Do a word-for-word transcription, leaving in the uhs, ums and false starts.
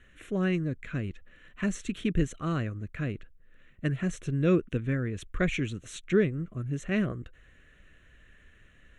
flying a kite has to keep his eye on the kite, and has to note the various pressures of the string on his hand.